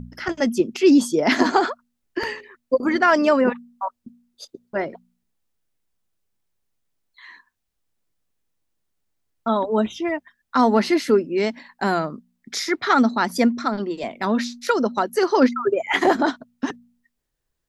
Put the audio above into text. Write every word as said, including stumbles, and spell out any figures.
看得紧致一些。我不知道你有没有这种体会？嗯，我是啊，我是属于嗯，吃胖的话先胖脸，然后瘦的话最后瘦脸。